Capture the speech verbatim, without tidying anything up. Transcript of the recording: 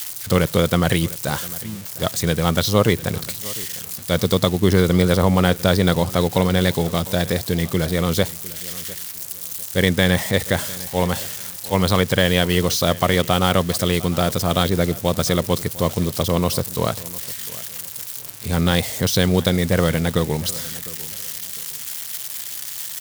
ja todettu, että tämä riittää. Ja siinä tilanteessa se on riittänytkin. Tai että tuota, kun kysyt, että miltä se homma näyttää siinä kohtaa, kun kolme neljä kuukautta ei tehty, niin kyllä siellä on se perinteinen ehkä kolme, kolme salitreeniä viikossa ja pari jotain aerobista liikuntaa, että saadaan sitäkin puolta siellä potkittua, kuntotasoa nostettua. Että ihan näin, jos ei muuten, niin terveyden näkökulmasta.